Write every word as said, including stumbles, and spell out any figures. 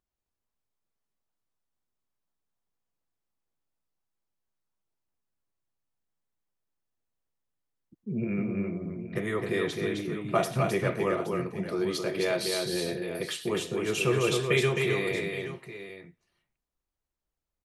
Creo que estoy bastante de acuerdo con el punto de vista que has eh, expuesto. Yo solo espero que,